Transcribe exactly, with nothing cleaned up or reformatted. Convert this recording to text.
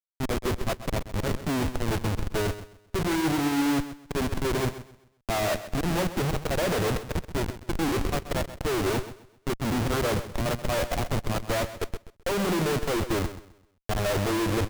So many more places uh, where you look